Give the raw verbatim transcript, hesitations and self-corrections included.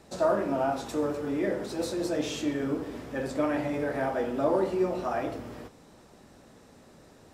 Starting the last two or three years. This is a shoe that is going to either have a lower heel height